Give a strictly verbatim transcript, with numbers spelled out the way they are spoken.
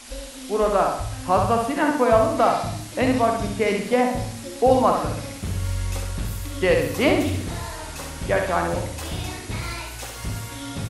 Burada fazlasıyla koyalım da en ufak bir tehlike olmasın. Deriz değil mi? Gerçi hani o